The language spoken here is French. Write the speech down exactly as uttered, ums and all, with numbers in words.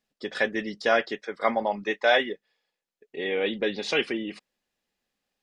qui est très délicat, qui est fait vraiment dans le détail. Et euh, bah, bien sûr, il faut, il faut